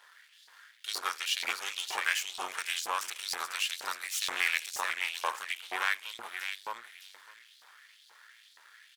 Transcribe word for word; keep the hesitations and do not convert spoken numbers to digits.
közgazdasági gondolkodásmódunkat és azt a közgazdaságtani szemléletet szemléletet a világban, a világban.